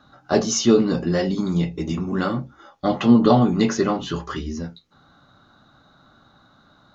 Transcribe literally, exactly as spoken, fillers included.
Additionne la ligne et des moulins en tondant une excellente surprise.